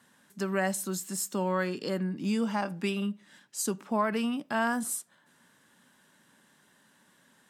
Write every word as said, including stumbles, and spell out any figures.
The rest was the story, and you have been supporting us.